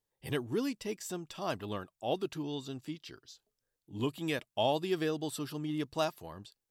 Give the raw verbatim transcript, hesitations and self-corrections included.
and it really takes some time to learn all the tools and features. Looking at all the available social media platforms,